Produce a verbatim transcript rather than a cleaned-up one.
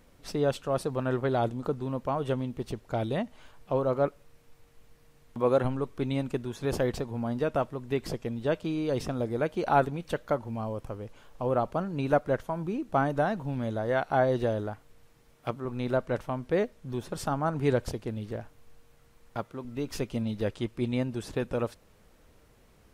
से या स्ट्रॉ से बनल भइल आदमी का दोनों पाँव जमीन पे चिपका लें। और अगर अगर हम लोग पिनियन के दूसरे साइड से घुमाइन जा तो आप लोग देख सकें जा कि ऐसा लगेला कि आदमी चक्का घुमावत हवे और अपन नीला प्लेटफॉर्म भी बाएं दाएं घूमेला या आए जाएला। आप लोग नीला प्लेटफॉर्म पे दूसरा सामान भी रख सके नहीं जा। आप लोग देख सके नहीं जा कि पिनियन दूसरे तरफ